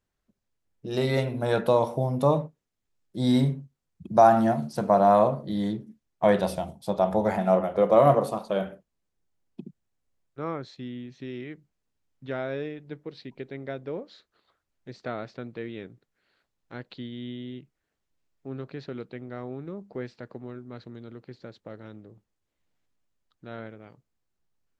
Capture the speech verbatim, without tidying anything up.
living medio todo junto y baño separado y habitación. O sea, tampoco es enorme, pero para una persona está bien. No, sí, sí. Ya de, de por sí que tenga dos, está bastante bien. Aquí uno que solo tenga uno cuesta como el- más o menos lo que estás pagando, la verdad.